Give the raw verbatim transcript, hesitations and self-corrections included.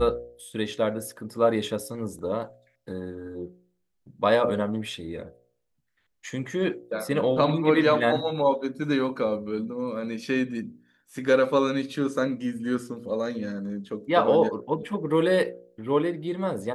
süreçlerde sıkıntılar yaşasanız da e, bayağı önemli bir şey ya. Çünkü seni Yani olduğun tam rol gibi yapmama bilen muhabbeti de yok abi böyle. O hani şey değil. Sigara falan içiyorsan gizliyorsun falan yani. Çok da ya o rol o çok role role girmez.